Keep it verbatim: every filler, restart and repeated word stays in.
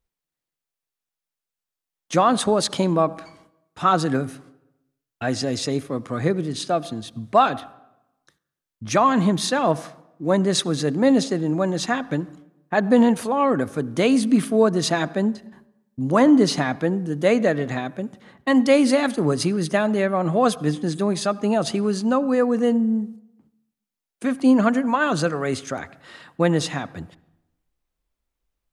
John's horse came up positive, as I say, for a prohibited substance. But John himself, when this was administered and when this happened, had been in Florida for days before this happened, when this happened, the day that it happened, and days afterwards. He was down there on horse business doing something else. He was nowhere within fifteen hundred miles of the racetrack when this happened.